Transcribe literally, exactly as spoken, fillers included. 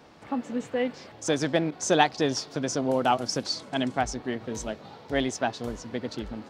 come to this stage. So to have been selected for this award out of such an impressive group is like really special. It's a big achievement.